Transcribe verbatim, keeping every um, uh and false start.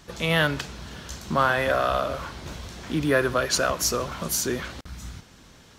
and my uh, E D I device out. So let's see.